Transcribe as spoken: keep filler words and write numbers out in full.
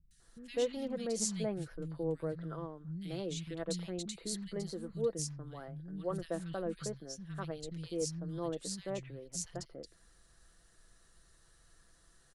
Virginie had made a sling for the poor broken arm. Nay, she had obtained two splinters of wood in some way, and one of their fellow prisoners, having, it appeared, some knowledge of surgery, had set it.